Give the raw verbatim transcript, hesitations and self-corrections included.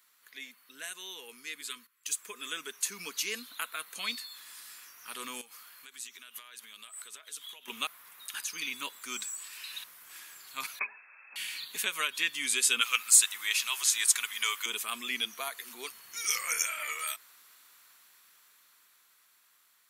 level, or maybe I'm just putting a little bit too much in at that point. I don't know, maybe you can advise me on that, because that is a problem. That, that's really not good. If ever I did use this in a hunting situation, obviously it's going to be no good if I'm leaning back and going